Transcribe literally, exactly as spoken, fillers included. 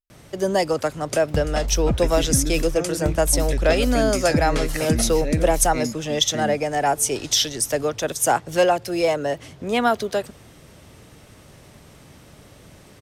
Jedynego tak naprawdę meczu towarzyskiego z reprezentacją Ukrainy. Zagramy w Mielcu, wracamy później jeszcze na regenerację i trzydziestego czerwca wylatujemy. Nie ma tu tak